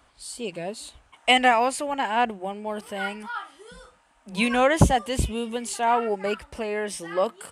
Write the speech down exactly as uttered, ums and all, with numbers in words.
See you guys. And I also want to add one more thing. You notice that this movement style will make players look